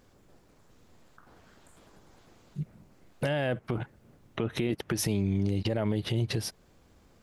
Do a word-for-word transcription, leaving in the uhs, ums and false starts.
É, por- porque, tipo assim, geralmente a gente